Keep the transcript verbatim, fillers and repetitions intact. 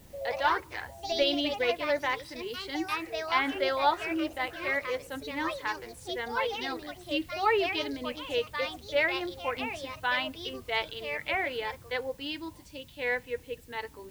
adopt us. They need regular vaccinations, and they will also need vet care if something else happens to them, like an illness. Before you get a mini pig, it's very important to find a vet in your area that will be able to take care of your pig's medical needs.